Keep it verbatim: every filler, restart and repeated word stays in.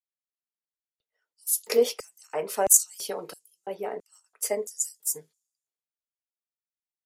Hoffentlich kann der einfallsreiche Unternehmer hier ein paar Akzente setzen.